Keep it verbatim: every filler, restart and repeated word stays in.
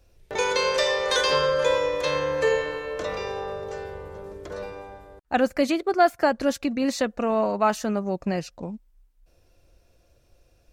Розкажіть, будь ласка, трошки більше про вашу нову книжку.